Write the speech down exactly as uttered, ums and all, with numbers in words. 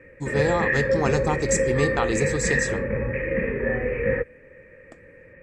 Ouvert répond à l'attente exprimée par les associations.